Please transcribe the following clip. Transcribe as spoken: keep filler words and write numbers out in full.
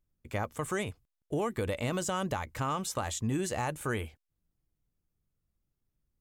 app for free or go to amazon.com slash news ad free.